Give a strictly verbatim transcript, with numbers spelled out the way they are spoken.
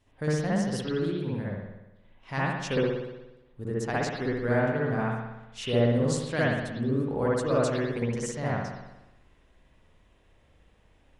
Her senses were leaving her. Half choked, with a tight grip round her mouth, she had no strength to move or to utter a faintest sound.